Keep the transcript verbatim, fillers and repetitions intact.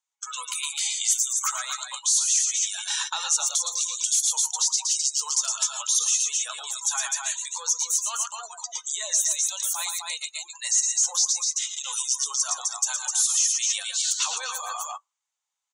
Bruno K is still crying on social media. Others have told him to stop posting his daughter on social media all the time because it's not good. Yes, they don't find any goodness in posting, you know, his daughter all the time on social media. However,